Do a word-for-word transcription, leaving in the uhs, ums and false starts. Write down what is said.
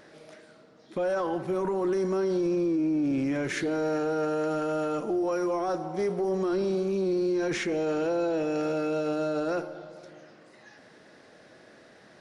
فيغفر لمن يشاء ويعذب من يشاء